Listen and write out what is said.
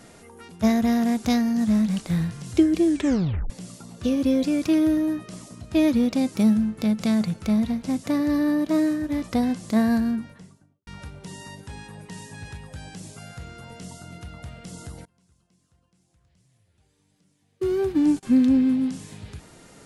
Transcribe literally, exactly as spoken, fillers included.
Da da da da da da. Do do do. Do do do do. Do do do do. Da da da da da da da da da. Mm-hmm.